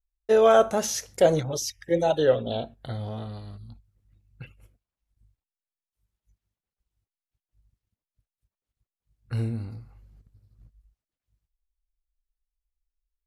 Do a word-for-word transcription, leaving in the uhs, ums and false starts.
れは確かに欲しくなるよね。うん。うん。